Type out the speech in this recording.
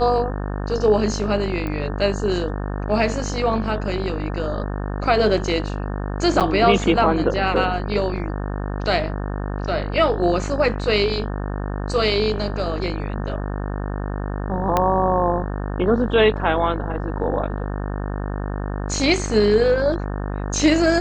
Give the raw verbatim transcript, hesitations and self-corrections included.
就是我很喜欢的演员，但是我还是希望他可以有一个快乐的结局，至少不要是让人家忧郁。对对，因为我是会追追那个演员的。哦，你都是追台湾的还是国外的？其实其实